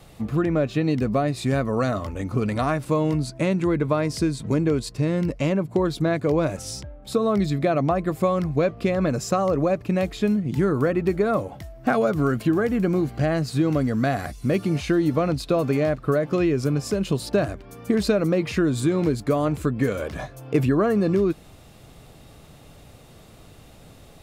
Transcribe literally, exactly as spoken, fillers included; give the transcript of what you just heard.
pretty much any device you have around, including iPhones, Android devices, Windows ten, and of course Mac O S. So long as you've got a microphone, webcam, and a solid web connection, you're ready to go. However, if you're ready to move past Zoom on your Mac, making sure you've uninstalled the app correctly is an essential step. Here's how to make sure Zoom is gone for good. If you're running the newest